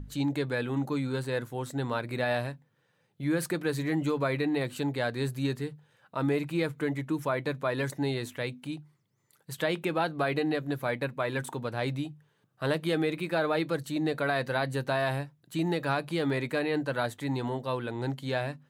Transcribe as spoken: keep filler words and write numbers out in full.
چین کے بیلون کو U S air force نے مار گرایا ہے۔ یو ایس کے پریزیڈنٹ جو بائیڈن نے ایکشن کے آدیش دیے تھے۔ امریکی F twenty two fighter pilots نے یہ اسٹرائک کی۔ اسٹرائک کے بعد بائیڈن نے اپنے فائٹر پائلٹس کو بدھائی دی۔ حالانکہ امریکی کارروائی پر چین نے کڑا اعتراض جتایا ہے۔ چین نے کہا کہ امریکہ نے انترراشٹریہ نیاموں کا النگھن کیا ہے